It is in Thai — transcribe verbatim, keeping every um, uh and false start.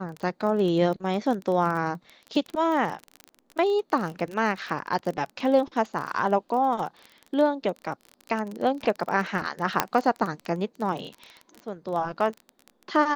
ต่างจากเกาหลีเยอะไหมส่วนตัวคิดว่าไม่ต่างกันมากค่ะอาจจะแบบแค่เรื่องภาษาแล้วก็เรื่องเกี่ยวกับการเรื่องเกี่ยวกับอาหารนะคะก็จะต่างกันนิดหน่อยส่วนตัวก็ถ้า